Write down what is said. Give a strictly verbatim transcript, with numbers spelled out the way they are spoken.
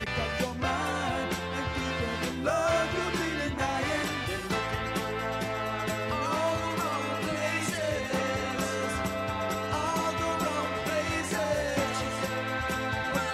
Make up your mind and keep it in love. You'll be denying. They're looking all the wrong places, all the wrong places.